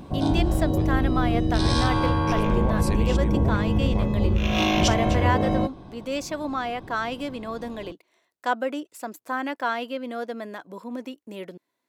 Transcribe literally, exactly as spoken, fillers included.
Indian സംസ്ഥാനമായ തമിഴ്നാട്ടിൽ കളിക്കുന്ന നിരവധി കായിക ഇനങ്ങളിൽ പരമ്പരാഗതവും വിദേശവുമായ കായിക വിനോദങ്ങളിൽ കബഡി സംസ്ഥാന കായിക വിനോദമെന്ന ബഹുമതി നേടുന്നു.